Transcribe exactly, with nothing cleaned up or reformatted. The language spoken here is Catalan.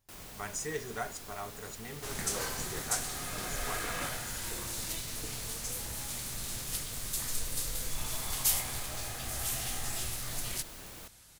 Van ser ajudats per altres membres de la societat de les Quatre Mans.